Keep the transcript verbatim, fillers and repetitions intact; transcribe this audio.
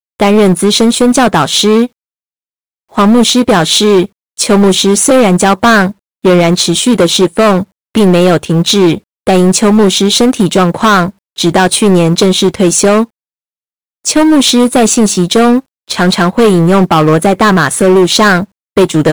担任资深宣教导师。黄牧师表示，邱牧师虽然交棒，仍然持续的侍奉，并没有停止，但因邱牧师身体状况，直到去年正式退休。邱牧师在信息中常常会引用保罗在大马色路上被主的